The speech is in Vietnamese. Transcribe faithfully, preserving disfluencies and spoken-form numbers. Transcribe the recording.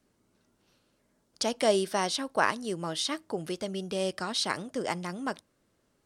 Trái cây và rau quả nhiều màu sắc cùng vitamin D có sẵn từ ánh nắng mặt